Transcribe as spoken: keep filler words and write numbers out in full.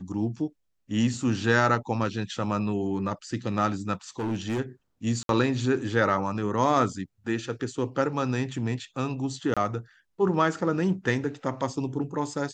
grupo, e isso gera, como a gente chama no, na psicanálise, na psicologia, isso além de ge- gerar uma neurose, deixa a pessoa permanentemente angustiada, por mais que ela nem entenda que está passando por um processo